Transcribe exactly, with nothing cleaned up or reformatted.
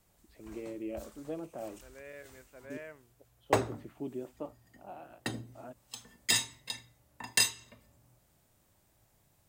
سنجاريا زي ما انت عايز. سلام يا سلام. شوربه سي فود يا اسطى. آه. آه.